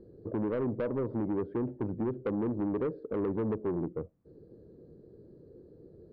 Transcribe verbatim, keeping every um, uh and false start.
Acomiadar l'import de les liquidacions positives pendents d'ingrés en la hisenda pública.